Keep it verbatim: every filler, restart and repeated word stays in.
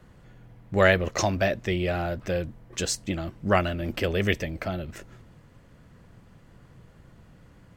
were able to combat the uh, the just, you know, run in and kill everything kind of.